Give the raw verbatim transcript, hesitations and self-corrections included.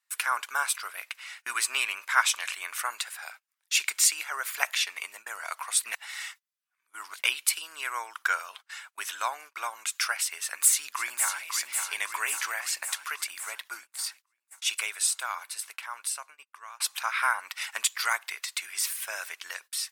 Count Mastrovic, who was kneeling passionately in front of her. She could see her reflection in the mirror across the... eighteen-year-old girl with long blonde tresses and sea-green eyes, in a grey dress and pretty red boots. She gave a start as the Count suddenly grasped her hand and dragged it to his fervid lips.